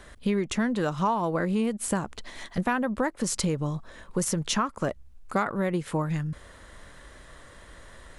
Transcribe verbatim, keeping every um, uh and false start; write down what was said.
He returned to the hall where he had supped, and found a breakfast table with some chocolate got ready for him.